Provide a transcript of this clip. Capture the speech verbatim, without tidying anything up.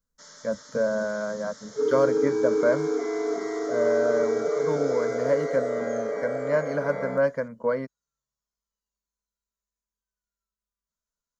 كانت آه، يعني اتشهرت جدا، فاهم. آه، وبرضه النهائي كان كان يعني إلى حد ما كان كويس.